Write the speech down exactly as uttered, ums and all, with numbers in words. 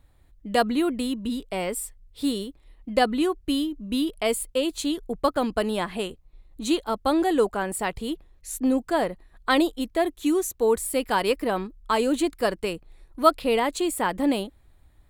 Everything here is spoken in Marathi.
डब्ल्यूडीबीएस ही डब्ल्यूपीबीएसएची उपकंपनी आहे, जी अपंग लोकांसाठी स्नूकर आणि इतर क्यू स्पोर्ट्सचे कार्यक्रम आयोजित करते व खेळाची साधने